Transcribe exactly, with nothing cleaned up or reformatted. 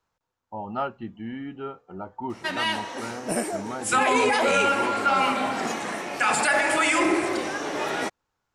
En altitude, la couche d'atmosphère est moins élevée.